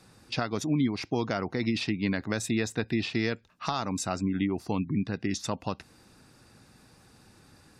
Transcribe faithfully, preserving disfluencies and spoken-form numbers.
Az uniós polgárok egészségének veszélyeztetéséért háromszáz millió font büntetést szabhat.